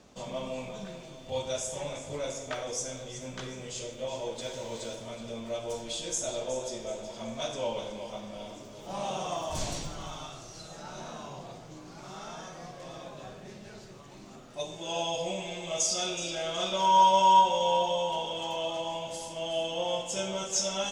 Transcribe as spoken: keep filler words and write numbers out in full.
هممون با دستان پر از مراسم بیرون بریم انشاءالله حاجت و حاجتمندان روا بشه. صلواتی بر محمد و آل محمد. اللهم صل علی فاطمة